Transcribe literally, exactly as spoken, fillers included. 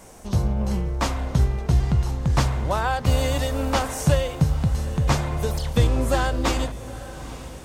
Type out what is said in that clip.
Why didn't I say the things I needed?